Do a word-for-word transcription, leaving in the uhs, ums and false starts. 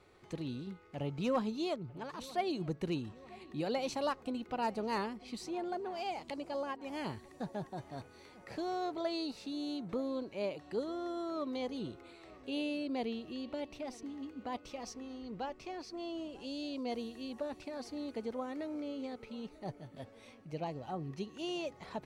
Tri radio hayeng ngalasay ubetri. Yole isalak kini parajo nga susian lanu e kani kalat yang nga. Kubli hi bun e ku Mary. I Mary i batias ni batias ni batias ni i Mary i batias ni kajerwanang ni ya pi. Jerang ong jing it